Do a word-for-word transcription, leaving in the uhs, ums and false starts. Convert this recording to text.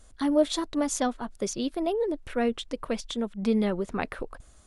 I will shut myself up this evening and approach the question of dinner with my cook.